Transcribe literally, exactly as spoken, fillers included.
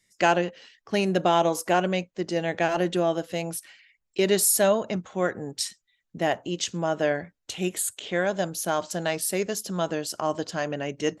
got to clean the bottles, got to make the dinner, got to do all the things. It is so important that each mother takes care of themselves. And I say this to mothers all the time, and I did